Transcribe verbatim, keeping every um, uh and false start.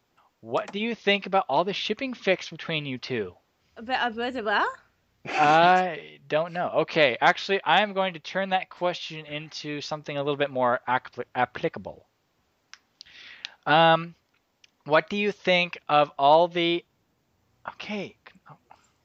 What do you think about all the shipping fics between you two? I don't know. Okay, actually, I'm going to turn that question into something a little bit more apl applicable. Um, what do you think of all the... Okay,